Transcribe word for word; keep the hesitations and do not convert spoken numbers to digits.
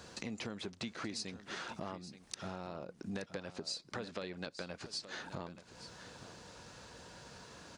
in terms of decreasing um, uh, net benefits, present value of net benefits. Um,